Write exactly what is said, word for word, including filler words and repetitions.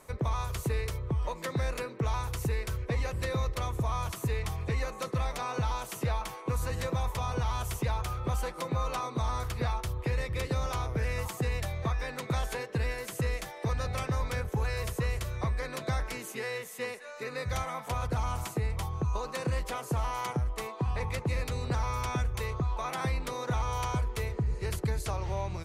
pase o que me reemplace. Ella es de otra fase, ella es de otra galaxia. No se lleva falacia, no hace como la magia. Quiere que yo la bese, pa' que nunca se estrese. Cuando otra no me fuese, aunque nunca quisiese. Tiene cara enfadarse o de rechazarte. Es que tiene un arte para ignorarte. Y es que es algo muy